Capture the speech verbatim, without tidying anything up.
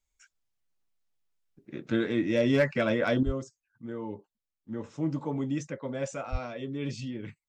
E, e aí é aquela, aí meu, meu, meu fundo comunista começa a emergir.